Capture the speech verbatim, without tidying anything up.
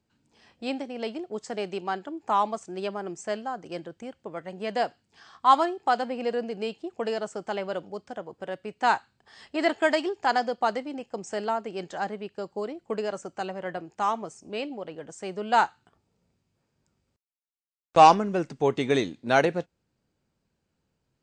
இந்த நிலையில் உச்சநீதிமன்றம் தாமஸ் நியமனம் செல்லாது என்று தீர்ப்பு வழங்கியது. அவரை பதவியிலிருந்து நீக்கி குடியரசுத் தலைவரும் உத்தரவு பிறப்பித்தார். இதற்கிடையில் தனது பதவி நீக்கம் செல்லாது என்று அறிவிக்க கோரி குடியரசுத் தலைவரிடம் தாமஸ் மேல்முறையீடு செய்துள்ளார். காமன்வெல்த் போட்டிகளில் நடைபெற்ற